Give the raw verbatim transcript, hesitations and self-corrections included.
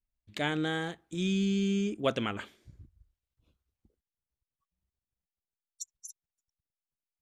Mexicana y Guatemala.